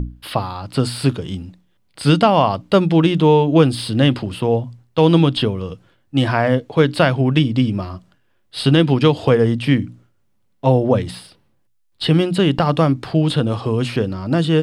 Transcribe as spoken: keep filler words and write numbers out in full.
法这四个音。直到啊，邓布利多问史内普说：“都那么久了，你还会在乎莉莉吗？”史内普就回了一句 ：“Always。”前面这一大段铺陈的和弦啊，那些